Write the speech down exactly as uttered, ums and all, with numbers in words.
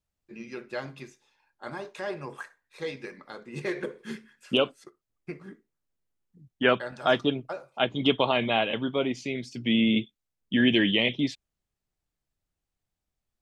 the New York Yankees, and I kind of hate them at the end. Yep. Yep. And, uh, I can I, I can get behind that. Everybody seems to be, you're either Yankees